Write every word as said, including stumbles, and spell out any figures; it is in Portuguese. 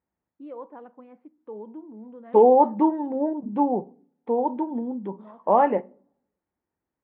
E outra, ela conhece todo mundo, né, amiga? Todo mundo, todo mundo. Nossa, Olha,